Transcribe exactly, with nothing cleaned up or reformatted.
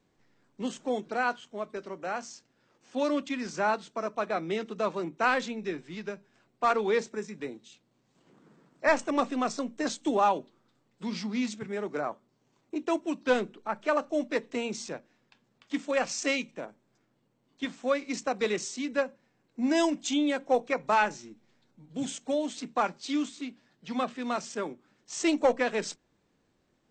nos contratos com a Petrobras foram utilizados para pagamento da vantagem indevida para o ex-presidente. Esta é uma afirmação textual do juiz de primeiro grau. Então, portanto, aquela competência que foi aceita, que foi estabelecida, não tinha qualquer base. Buscou-se, partiu-se de uma afirmação sem qualquer resposta.